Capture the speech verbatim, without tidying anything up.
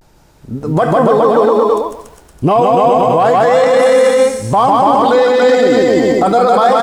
What, what, what, what, what, what? Now, why they bomb playing? Another